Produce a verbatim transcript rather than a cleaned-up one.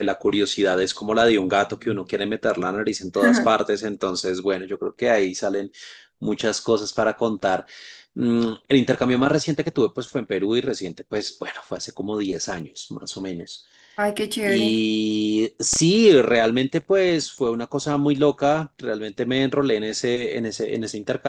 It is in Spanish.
la curiosidad es como la de un gato que uno quiere meter la nariz en todas partes, entonces, bueno, yo creo que ahí salen muchas cosas para contar. Mm, el intercambio más reciente que tuve pues fue en Perú y reciente pues bueno, fue hace como diez años más o menos. Ay, qué chévere. Y sí, realmente pues fue una cosa muy loca, realmente me enrolé en ese, en ese, en ese intercambio